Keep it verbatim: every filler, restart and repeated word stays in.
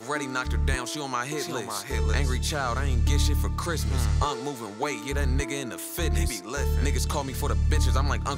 Already knocked her down, she on my hit, list. On my hit list. Angry child, I ain't get shit for Christmas. Mm. Unc moving weight, yeah, that nigga in the fitness. He be lifting. Niggas call me for the bitches, I'm like, Uncle.